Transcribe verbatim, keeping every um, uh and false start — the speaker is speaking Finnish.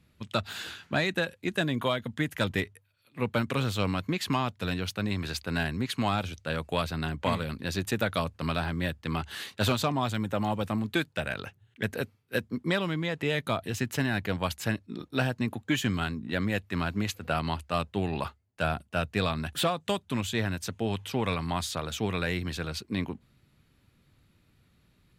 Mutta mä itse niin aika pitkälti rupean prosessoimaan, että miksi mä ajattelen jostain ihmisestä näin, miksi mua ärsyttää joku asia näin paljon, mm. ja sitten sitä kautta mä lähden miettimään. Ja se on sama asia, mitä mä opetan mun tyttärelle. Että et, et mieluummin mieti eka, ja sitten sen jälkeen vasta sen lähdet niinku kysymään ja miettimään, että mistä tämä mahtaa tulla, tämä tää tilanne. Sä oot tottunut siihen, että sä puhut suurelle massalle, suurelle ihmiselle, niin kuin